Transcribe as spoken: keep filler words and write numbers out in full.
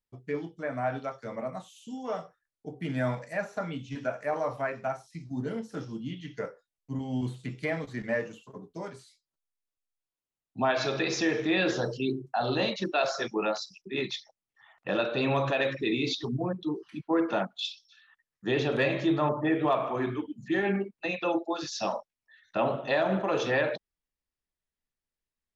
pelo plenário da Câmara. Na sua opinião, essa medida ela vai dar segurança jurídica para os pequenos e médios produtores? Mas eu tenho certeza que, além de dar segurança jurídica, ela tem uma característica muito importante. Veja bem que não teve o apoio do governo nem da oposição. Então, é um projeto